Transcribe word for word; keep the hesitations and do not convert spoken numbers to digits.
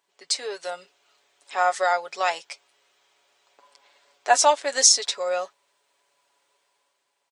the two of them however I would like. That's all for this tutorial.